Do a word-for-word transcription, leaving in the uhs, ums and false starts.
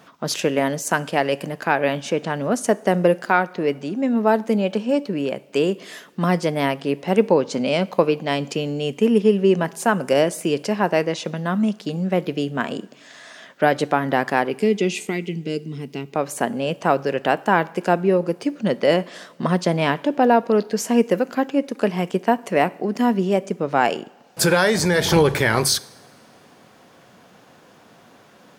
ඔස්ට්‍රේලියානු සංඛ්‍යාලේඛන කාර්යාංශයට අනුව සැප්තැම්බර් කාර්තුවේදී මෙම වර්ධනයට හේතු වී ඇත්තේ මහජනයාගේ පරිභෝජනය කොවිඩ් නයින්ටීන් නීති ලිහිල්වීමත් සමග සියයට හතයි දශම නවයකින් වැඩිවීමයි. රාජ්‍ය පාණ්ඩාකාරික ජොෂ් ෆ්‍රයිඩන්බර්ග් මහතා පවසන්නේ තවදුරටත් ආර්ථික අභියෝග තිබුණද මහජනයාට බලාපොරොත්තු සහිතව කටයුතු කළ හැකි තත්ත්වයක් උදා වී ඇති බවයි. Today's national accounts